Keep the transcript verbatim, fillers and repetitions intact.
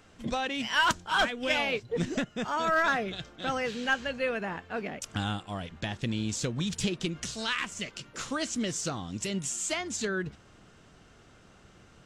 buddy. Okay. I will. All right. Probably has nothing to do with that. Okay. Uh, all right, Bethany. So we've taken classic Christmas songs and censored